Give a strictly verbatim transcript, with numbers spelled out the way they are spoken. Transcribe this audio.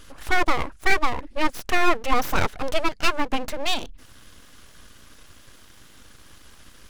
Father, Father, you have starved yourself and given everything to me.